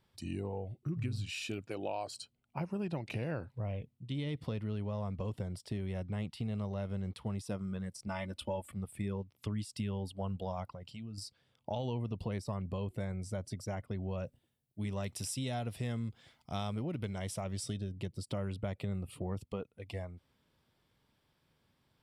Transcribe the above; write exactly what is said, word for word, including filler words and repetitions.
deal. Who gives mm-hmm. a shit if they lost? I really don't care. Right. D A played really well on both ends, too. He had nineteen and eleven in twenty-seven minutes, nine to twelve from the field, three steals, one block. Like, he was all over the place on both ends. That's exactly what we like to see out of him. Um, it would have been nice, obviously, to get the starters back in in the fourth, but again,